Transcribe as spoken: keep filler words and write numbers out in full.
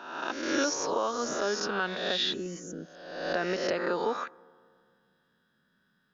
Abflussrohre sollte man verschließen, damit der Geruch